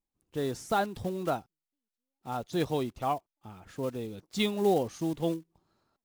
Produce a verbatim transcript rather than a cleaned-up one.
这三通的啊最后一条啊，说这个经络疏通